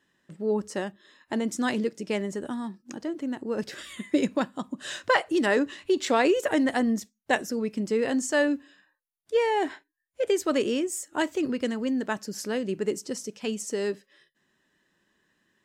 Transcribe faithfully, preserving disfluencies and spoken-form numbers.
water. And then tonight he looked again and said, oh, I don't think that worked very well. But, you know, he tried, and, and that's all we can do. And so, yeah, it is what it is. I think we're going to win the battle slowly, but it's just a case of